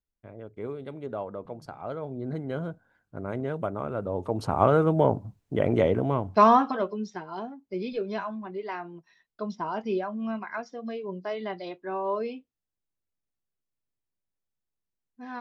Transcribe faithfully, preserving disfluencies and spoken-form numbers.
À, kiểu giống như đồ đồ công sở đúng không? Nhìn nhớ hồi nãy nhớ bà nói là đồ công sở đó, đúng không? Dạng vậy đúng không? có có đồ công sở thì ví dụ như ông mà đi làm công sở thì ông mặc áo sơ mi quần tây là đẹp rồi, phải